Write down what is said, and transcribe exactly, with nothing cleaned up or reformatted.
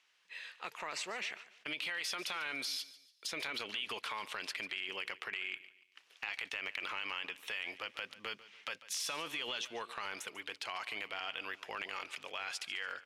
across Russia. I mean, Carrie, sometimes sometimes a legal conference can be like a pretty academic and high-minded thing, but but but but some of the alleged war crimes that we've been talking about and reporting on for the last year